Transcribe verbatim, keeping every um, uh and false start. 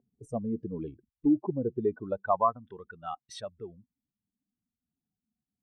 സമയത്തിനുള്ളിൽ തൂക്കുമരത്തിലേക്കുള്ള കവാടം തുറക്കുന്ന ശബ്ദവും